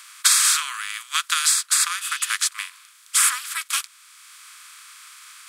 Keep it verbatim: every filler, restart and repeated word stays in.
Sorry, what does ciphertext mean? Ciphertext?